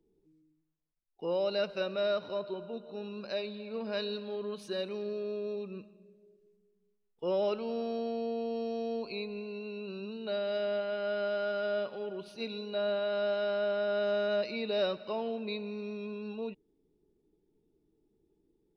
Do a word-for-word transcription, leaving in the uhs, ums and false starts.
قال فما خطبكم أيها المرسلون قالوا إنا أرسلنا إلى قوم مجرمين